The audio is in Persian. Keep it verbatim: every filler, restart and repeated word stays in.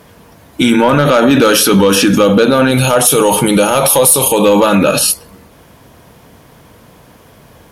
ایمان قوی داشته باشید و بدانید هر چه رخ می‌دهد خاص خداوند است.